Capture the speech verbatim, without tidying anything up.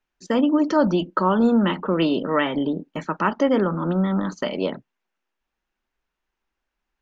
Seguito di Colin McRae Rally e fa parte dell'omonima serie.